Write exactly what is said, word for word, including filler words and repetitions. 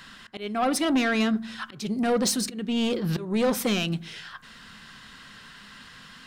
I didn't know I was going to marry him. I didn't know this was going to be the real thing.